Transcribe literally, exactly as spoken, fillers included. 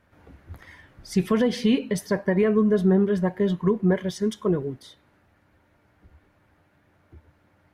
Si fos així, es tractaria d'un dels membres d'aquest grup més recents coneguts.